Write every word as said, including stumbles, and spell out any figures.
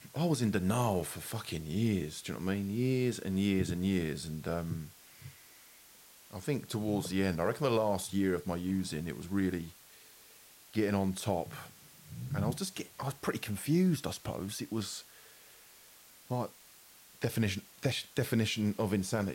I was in denial for fucking years. Do you know what I mean? Years and years and years. And um, I think towards the end, I reckon the last year of my using, it was really getting on top. And I was just getting, I was pretty confused, I suppose. It was like definition de- definition of insanity.